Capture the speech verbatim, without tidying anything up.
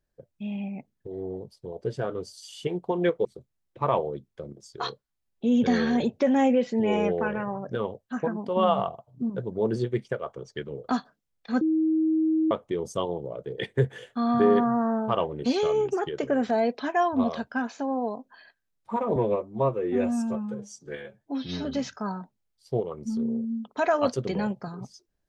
ええ、うん、そう、私、あの、新婚旅行、パラオ行ったんですあ、よ。いいな、行っええ、てないですね、パラオ。もう、でも、本パラオ、うん、当は、うん。やっぱモルジブ行きたかったんですけど、あ、と、高くて予算オーバーでで、パあラオにー、えしたんですー、待ってくだけど、さい。パラオもはい。高そパラオのがまだう。う安かったでん。すね。お、そうですうん。か。そうなんでうすよ。ん。パラオあ、ってちょっとまあ、なんか、す